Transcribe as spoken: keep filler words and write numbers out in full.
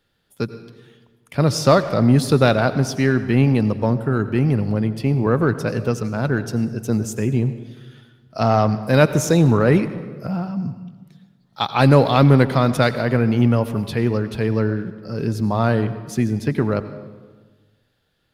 That kinda sucked. I'm used to that atmosphere being in the bunker or being in a winning team, wherever it's at, it doesn't matter, it's in it's in the stadium. Um, and at the same rate, um, I I know I'm gonna contact I got an email from Taylor. Taylor, uh, is my season ticket rep.